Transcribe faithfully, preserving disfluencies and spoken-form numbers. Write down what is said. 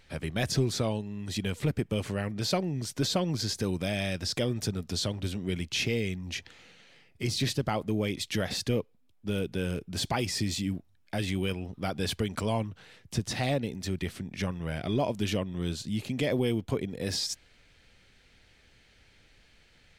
heavy metal songs, you know, flip it both around. The songs, the songs are still there. The skeleton of the song doesn't really change. It's just about the way it's dressed up, the the the spices you, as you will, that they sprinkle on to turn it into a different genre. A lot of the genres you can get away with putting a